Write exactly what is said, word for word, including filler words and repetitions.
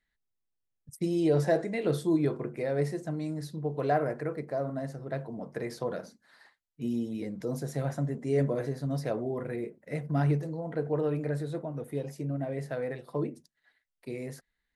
Sí, o sea, tiene lo suyo, porque a veces también es un poco larga. Creo que cada una de esas dura como tres horas. Y entonces es bastante tiempo, a veces uno se aburre. Es más, yo tengo un recuerdo bien gracioso cuando fui al cine una vez a ver El Hobbit, que es